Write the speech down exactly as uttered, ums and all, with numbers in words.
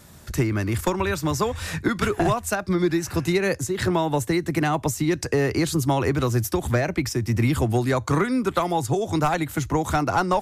Themen. Ich formuliere es mal so. Über WhatsApp müssen wir diskutieren, sicher mal, was dort genau passiert. Äh, erstens mal eben, dass jetzt doch Werbung sollte reinkommen, obwohl ja Gründer damals hoch und heilig versprochen haben, auch